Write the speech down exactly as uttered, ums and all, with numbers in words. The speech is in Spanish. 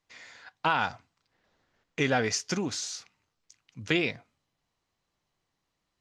A. El avestruz. B.